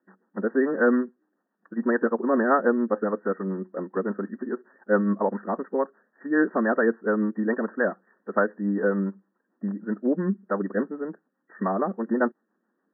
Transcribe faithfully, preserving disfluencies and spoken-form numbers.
Und deswegen ähm, sieht man jetzt ja auch immer mehr, ähm, was ja was ja schon beim Grappling völlig üblich ist, ähm, aber auch im Straßensport, viel vermehrter jetzt ähm, die Lenker mit Flair. Das heißt, die, ähm, die sind oben, da wo die Bremsen sind, schmaler und gehen dann